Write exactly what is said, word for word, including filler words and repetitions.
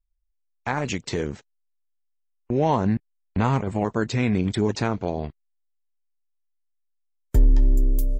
Adjective. one. Not of or pertaining to a temple.